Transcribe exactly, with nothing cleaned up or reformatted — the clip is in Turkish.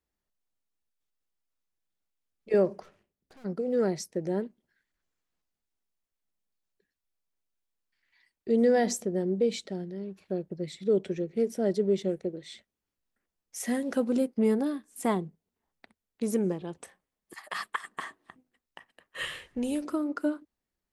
Yok. Kanka üniversiteden üniversiteden beş tane erkek arkadaşıyla oturacak. Hep sadece beş arkadaş. Sen kabul etmeyene sen. Bizim Berat. Niye kanka?